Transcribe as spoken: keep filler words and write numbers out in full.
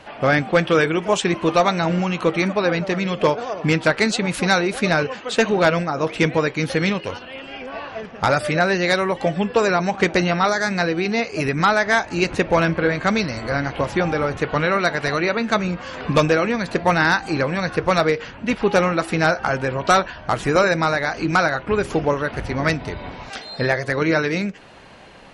Los encuentros de grupo se disputaban a un único tiempo de veinte minutos, mientras que en semifinales y final se jugaron a dos tiempos de quince minutos. A las finales llegaron los conjuntos de La Mosca y Peña Málaga en Alevines y de Málaga y Estepona en Prebenjamines. Gran actuación de los esteponeros en la categoría Benjamín, donde la Unión Estepona A y la Unión Estepona B disputaron la final al derrotar al Ciudad de Málaga y Málaga Club de Fútbol respectivamente. En la categoría Alevín